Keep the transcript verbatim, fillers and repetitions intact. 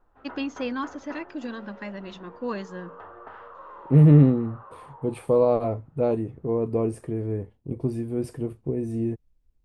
E pensei, nossa, será que o Jonathan faz a mesma coisa? Hum, vou te falar, Dari, eu adoro escrever. Inclusive, eu escrevo poesia.